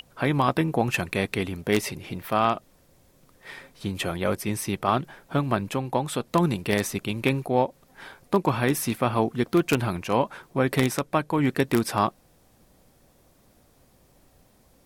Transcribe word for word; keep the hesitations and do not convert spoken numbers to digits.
喺馬丁廣場嘅紀念碑前獻花。現場有展示板向民眾講述當年嘅事件經過。當局喺事發後亦都進行咗為期十八個月嘅調查。